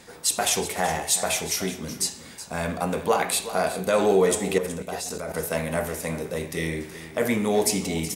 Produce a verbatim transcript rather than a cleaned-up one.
special care, special treatment. Um, and the blacks, uh, they'll always be given the best of everything and everything that they do. Every naughty deed